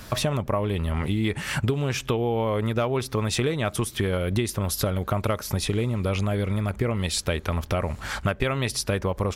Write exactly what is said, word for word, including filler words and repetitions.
по всем направлениям. И думаю, что недовольство населения, отсутствие действенного социального контракта с населением даже, наверное, не на первом месте стоит, а на втором. На первом месте стоит вопрос,